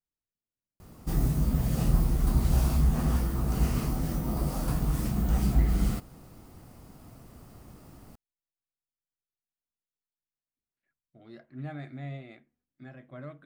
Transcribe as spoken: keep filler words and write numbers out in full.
Uy, mira, me, me, me recuerdo